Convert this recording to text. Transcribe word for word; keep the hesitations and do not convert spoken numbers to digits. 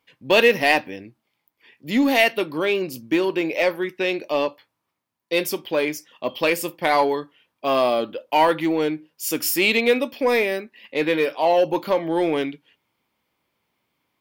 But it happened. You had the Greens building everything up into place, a place of power, uh, arguing, succeeding in the plan, and then it all become ruined